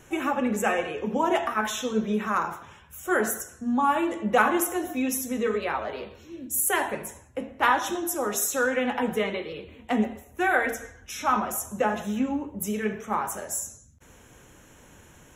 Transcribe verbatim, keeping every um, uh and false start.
We have an anxiety. What actually we have? First, mind that is confused with the reality. Second, attachment to a certain identity. And third, traumas that you didn't process.